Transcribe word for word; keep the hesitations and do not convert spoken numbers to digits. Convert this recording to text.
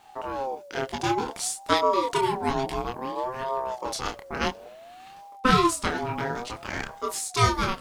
academics, then you can really get it where you really, really check, right? Based on your knowledge of that, it's still gonna